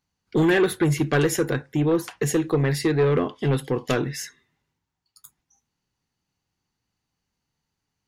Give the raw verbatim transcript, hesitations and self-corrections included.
Uno de los principales atractivos es el comercio de oro en los portales.